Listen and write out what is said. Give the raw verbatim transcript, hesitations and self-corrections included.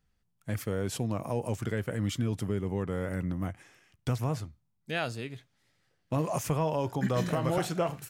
Even zonder overdreven emotioneel te willen worden. En, maar dat was hem. Ja, zeker. Maar vooral ook omdat... Het was de mooiste dag op de